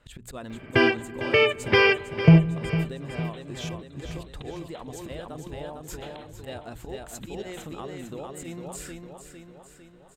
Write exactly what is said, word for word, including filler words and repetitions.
Ich bin zu einem von dem her ist schon wirklich toll, die Atmosphäre, der Erfolgswille von allen, die dort sind.